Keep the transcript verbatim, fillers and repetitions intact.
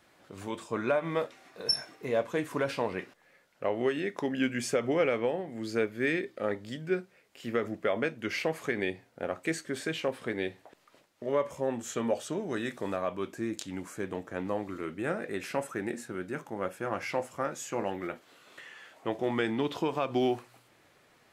votre lame et après il faut la changer. Alors vous voyez qu'au milieu du sabot à l'avant, vous avez un guide qui va vous permettre de chanfreiner. Alors qu'est-ce que c'est chanfreiner? On va prendre ce morceau, vous voyez qu'on a raboté et qui nous fait donc un angle bien, et le chanfreiner, ça veut dire qu'on va faire un chanfrein sur l'angle. Donc on met notre rabot